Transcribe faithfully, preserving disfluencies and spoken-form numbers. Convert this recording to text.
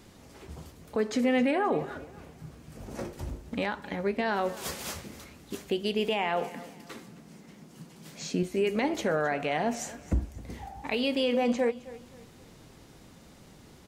What you gonna do? Yeah, there we go. You figured it out. She's the adventurer, I guess. Are you the adventurer?